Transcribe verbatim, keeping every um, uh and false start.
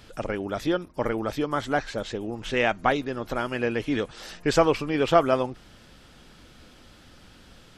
regulación o regulación más laxa, según sea Biden o Trump el elegido. Estados Unidos ha hablado